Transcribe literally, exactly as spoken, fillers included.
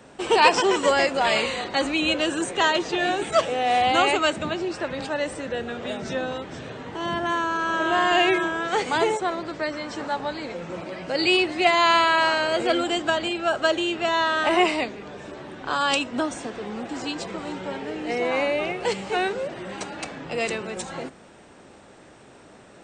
Cachos dois, ai. As meninas dos cachos. É. Nossa, mas como a gente tá bem parecida no vídeo. Olá. Mais um saludo pra gente da Bolívia. Bolívia! Saludos, Bolívia! Bolívia. É. Ai, nossa, tem muita gente comentando aí. É. Agora eu vou descansar.